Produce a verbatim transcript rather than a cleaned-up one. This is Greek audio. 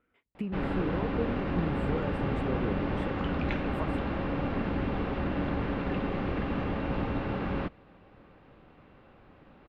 την χειρότερη ιδέα στην ιστορία του Ξέχασμα.